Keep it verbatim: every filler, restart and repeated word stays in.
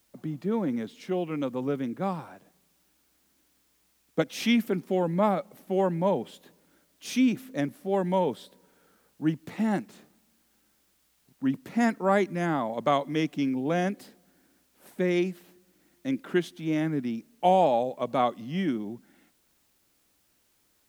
be doing as children of the living God. But chief and foremost, chief and foremost, repent. Repent right now about making Lent, faith, and Christianity all about you